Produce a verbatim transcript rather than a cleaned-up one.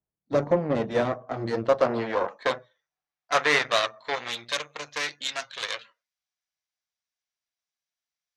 La commedia, ambientata a New York, aveva come interprete Ina Claire.